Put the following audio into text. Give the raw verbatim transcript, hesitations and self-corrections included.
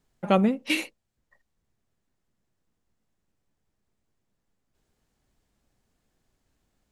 나가네?